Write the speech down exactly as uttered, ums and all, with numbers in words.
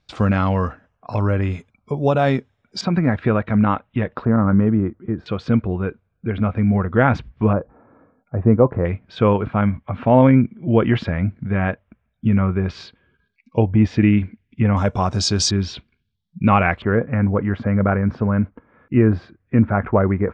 for an hour already. But what I, something I feel like I'm not yet clear on, maybe it's so simple that there's nothing more to grasp, but I think, okay, so if I'm, I'm following what you're saying, that, you know, this obesity, you know, hypothesis is not accurate, and what you're saying about insulin is in fact why we get